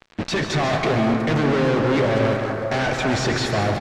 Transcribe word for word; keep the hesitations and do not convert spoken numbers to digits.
TikTok, and everywhere we are at three sixty-five.